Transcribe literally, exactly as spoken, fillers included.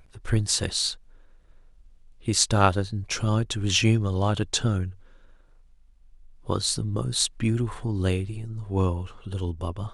the princess. He started and tried to resume a lighter tone. Was the most beautiful lady in the world, little Baba.